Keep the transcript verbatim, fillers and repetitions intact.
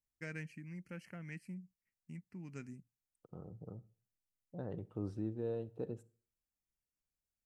garantido em praticamente em, em tudo ali. Aham. É, inclusive é interessante.